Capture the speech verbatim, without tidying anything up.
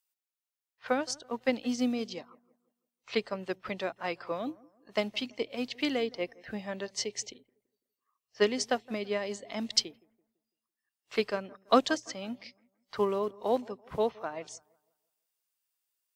First, open Easy Media. Click on the printer icon, then pick the H P LaTeX three sixty. The list of media is empty. Click on AutoSync to load all the profiles.